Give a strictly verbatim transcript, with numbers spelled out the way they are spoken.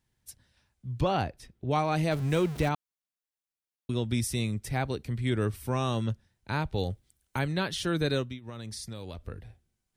But while I have no doubt we'll be seeing tablet computer from Apple, I'm not sure that it'll be running Snow Leopard.